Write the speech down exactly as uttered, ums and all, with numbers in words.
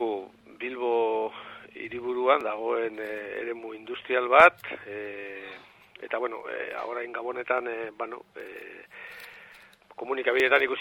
Bilbo hiriburuan dagoen e, eremu industrial bat, e, eta bueno, e, orain gabonetan, e, bueno, e, komunikabideetan ikusi